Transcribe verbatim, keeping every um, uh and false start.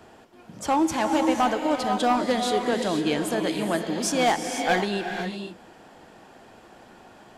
从彩绘背包的过程中，认识各种颜色的英文读写，而另一